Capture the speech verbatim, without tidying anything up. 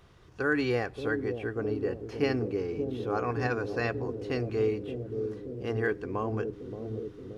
thirty amp circuit, you're going to need a ten gauge. So I don't have a sample ten gauge in here at the moment.